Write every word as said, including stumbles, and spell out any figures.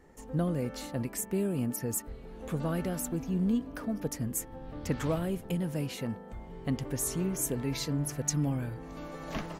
knowledge and experiences provide us with unique competence to drive innovation and to pursue solutions for tomorrow.